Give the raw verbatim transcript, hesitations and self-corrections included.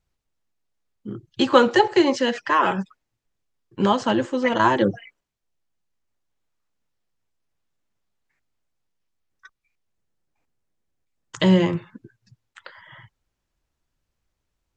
E quanto tempo que a gente vai ficar? Nossa, olha o fuso horário. É,